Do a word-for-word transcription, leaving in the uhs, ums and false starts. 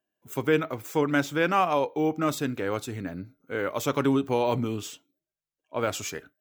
få, venner, få en masse venner og åbne og sende gaver til hinanden. Øh, og så går det ud på at mødes og være social.